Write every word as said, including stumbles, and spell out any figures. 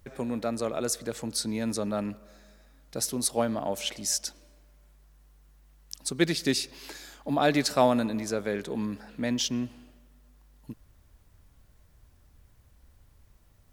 und dann soll alles wieder funktionieren, sondern dass du uns Räume aufschließt. So bitte ich dich um all die Trauernden in dieser Welt, um Menschen,